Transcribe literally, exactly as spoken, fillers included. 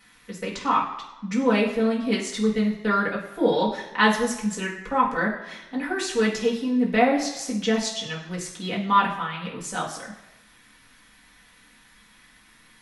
As they talked, Joy filling his to within a third of full, as was considered proper, and Hurstwood taking the barest suggestion of whiskey and modifying it with seltzer.